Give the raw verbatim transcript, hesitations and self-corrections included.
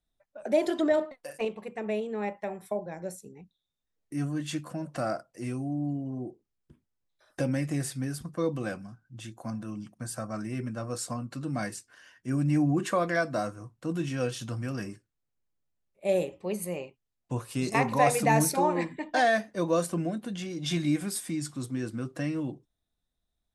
Dentro do meu tempo, que também não é tão folgado assim, né? Eu vou te contar, eu também tenho esse mesmo problema de quando eu começava a ler, me dava sono e tudo mais. Eu uni o útil ao agradável. Todo dia antes de dormir eu leio. É, pois é. Porque Já eu que vai me gosto dar sono, muito. É, eu gosto muito de, de livros físicos mesmo. Eu tenho.